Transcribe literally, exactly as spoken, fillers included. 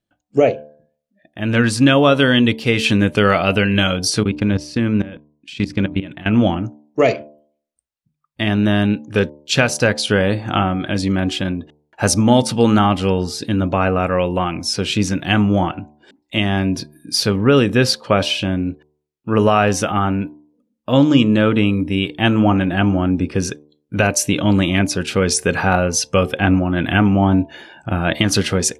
Right. And there's no other indication that there are other nodes, so we can assume that she's going to be an N one. Right. And then the chest x-ray, um, as you mentioned, has multiple nodules in the bilateral lungs, so she's an M one. And so really this question relies on only noting the N one and M one because that's the only answer choice that has both N one and M one. Uh, answer choice